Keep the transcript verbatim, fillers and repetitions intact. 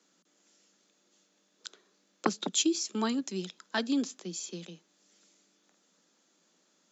постучись в мою дверь одиннадцатая серия